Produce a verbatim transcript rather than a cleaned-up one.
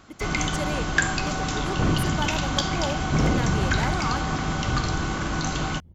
டீச்சரே எங்க புது பிரின்சிபாலா வந்தப்போ நாங்க எல்லாரும்